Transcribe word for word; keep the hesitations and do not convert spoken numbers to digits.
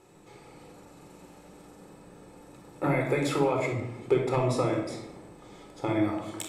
Alright, thanks for watching. Big Tom Science, signing off.